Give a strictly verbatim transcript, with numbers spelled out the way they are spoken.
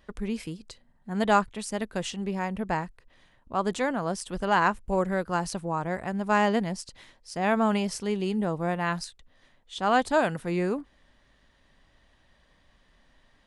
her pretty feet, and the doctor set a cushion behind her back, while the journalist, with a laugh, poured her a glass of water, and the violinist ceremoniously leaned over and asked, "Shall I turn for you?"